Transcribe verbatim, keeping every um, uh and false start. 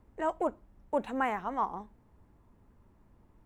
แล้วอุดอุดทำไมอะคะหมอ